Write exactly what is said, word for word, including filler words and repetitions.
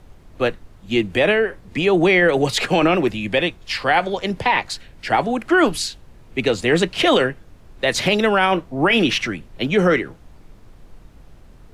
but you better be aware of what's going on with you. You better travel in packs, travel with groups, because there's a killer that's hanging around Rainy Street, and you heard it